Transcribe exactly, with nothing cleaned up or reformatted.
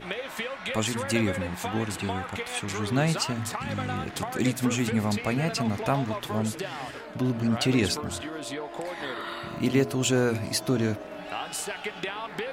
пожили в деревне, в городе вы как-то все уже знаете, и этот ритм жизни вам понятен, а там вот вам было бы интересно. Или это уже история